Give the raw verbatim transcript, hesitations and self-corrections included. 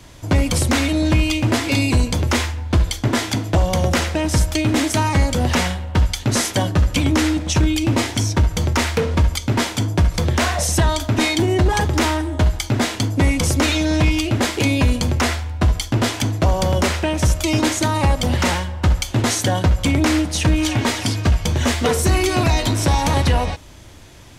Makes me leave all the best things I ever had stuck in the trees. Something in that line makes me leave all the best things I ever had stuck in the trees. My cigarette inside your